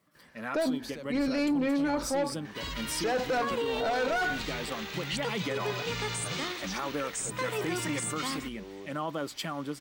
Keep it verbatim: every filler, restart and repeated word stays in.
and absolutely get ready for that twenty twenty-one season and see what they can do. All these guys on Twitch. Yeah, I get all that. And how they're, they're facing adversity and, and all those challenges.